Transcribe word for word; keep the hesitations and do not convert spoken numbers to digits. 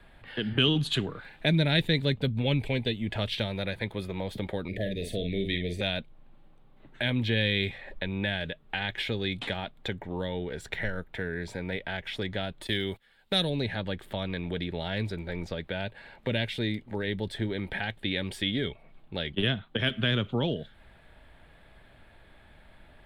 It builds to her. And then I think, like, the one point that you touched on that I think was the most important part of this whole movie was that M J and Ned actually got to grow as characters, and they actually got to not only have, like, fun and witty lines and things like that, but actually were able to impact the M C U. Like, yeah, they had they had a role.